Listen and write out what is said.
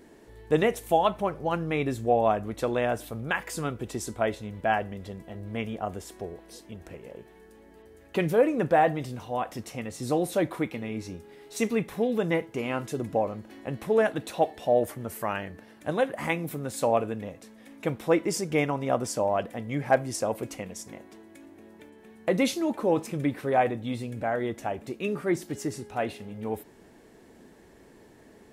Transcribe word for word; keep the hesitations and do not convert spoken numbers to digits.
The net's five point one metres wide, which allows for maximum participation in badminton and many other sports in P E. Converting the badminton height to tennis is also quick and easy. Simply pull the net down to the bottom and pull out the top pole from the frame and let it hang from the side of the net. Complete this again on the other side and you have yourself a tennis net. Additional courts can be created using barrier tape to increase participation in your